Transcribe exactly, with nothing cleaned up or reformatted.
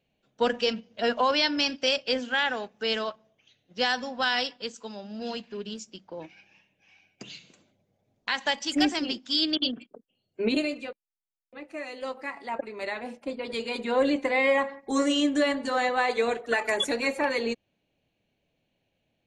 porque eh, obviamente es raro, pero ya Dubái es como muy turístico. Hasta chicas sí, en sí. bikini. Miren, yo me quedé loca la primera vez que yo llegué. Yo literal era un indio en Nueva York, la canción esa de